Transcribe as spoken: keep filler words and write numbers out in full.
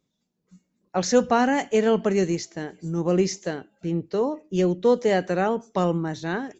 El seu pare era el periodista, novel·lista, pintor i autor teatral palmesà